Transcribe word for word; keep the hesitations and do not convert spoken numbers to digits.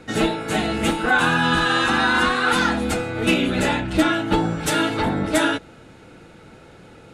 Let me cry. Give me that cunt, cunt, cunt.